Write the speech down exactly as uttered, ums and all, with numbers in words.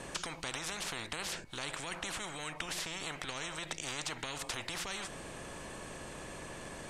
comparison filters, like what if you want to see employee with age above thirty-five?